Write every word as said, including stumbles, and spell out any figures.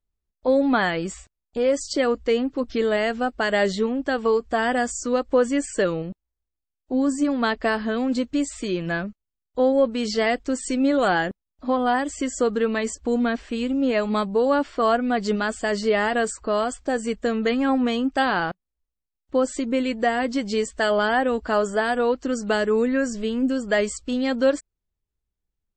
ou mais. Este é o tempo que leva para a junta voltar à sua posição. Use um macarrão de piscina ou objeto similar. Rolar-se sobre uma espuma firme é uma boa forma de massagear as costas e também aumenta a possibilidade de estalar ou causar outros barulhos vindos da espinha dorsal.